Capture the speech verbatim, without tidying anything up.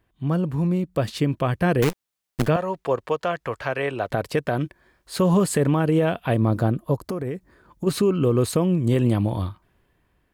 ᱢᱟᱞᱵᱷᱩᱢᱤ ᱯᱟᱹᱪᱷᱤᱢ ᱯᱟᱦᱴᱟ ᱨᱮ ᱜᱟᱨᱳ ᱯᱚᱨᱯᱚᱛᱟ ᱴᱚᱴᱷᱟᱨᱮ ᱞᱟᱛᱟᱨ ᱪᱮᱛᱟᱱ ᱥᱚᱦᱚ ᱥᱮᱨᱢᱟ ᱨᱮᱭᱟᱜ ᱟᱭᱢᱟᱜᱟᱱ ᱚᱠᱛᱚ ᱨᱮ ᱩᱥᱩᱞ ᱞᱚᱞᱚᱥᱚᱝ ᱧᱮᱞ ᱧᱟᱢᱚᱜᱼᱟ ᱾